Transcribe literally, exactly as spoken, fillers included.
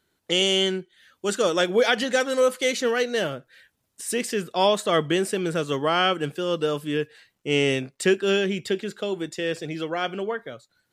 And what's going like? I just got the notification right now. Sixers All-Star Ben Simmons has arrived in Philadelphia and took a, he took his COVID test and he's arriving to workouts.